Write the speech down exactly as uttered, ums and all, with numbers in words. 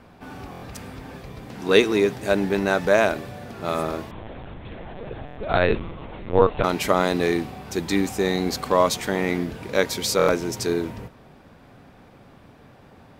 Lately, it hadn't been that bad. Uh, I worked on trying to, to do things, cross-training exercises to